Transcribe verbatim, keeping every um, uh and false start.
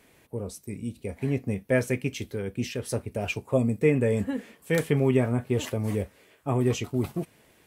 akkor azt így kell kinyitni. Persze kicsit kisebb szakításokkal, mint én, de én férfi módjára nekiestem, ugye, ahogy esik úgy puf.